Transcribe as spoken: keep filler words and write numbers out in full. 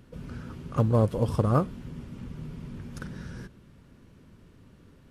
أمراض أخرى.